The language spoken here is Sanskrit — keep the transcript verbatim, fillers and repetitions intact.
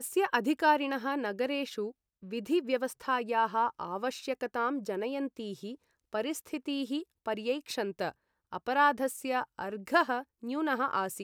अस्य अधिकारिणः नगरेषु विधिव्यवस्थायाः आवश्यकतां जनयन्तीः परिस्थितीः पर्यैक्षन्त, अपराधस्य अर्घः न्यूनः आसीत्।